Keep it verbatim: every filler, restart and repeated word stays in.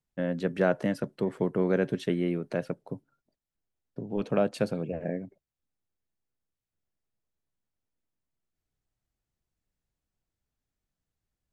अ, जब जाते हैं सब तो फोटो वगैरह तो चाहिए ही होता है सबको। तो वो थोड़ा अच्छा सा हो जाएगा।